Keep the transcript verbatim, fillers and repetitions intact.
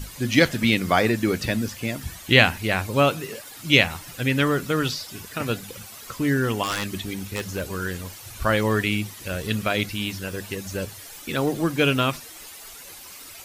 Did you have to be invited to attend this camp? Yeah, yeah. Well, yeah. I mean, there were there was kind of a clear line between kids that were, you know, priority uh, invitees and other kids that, you know, were, were good enough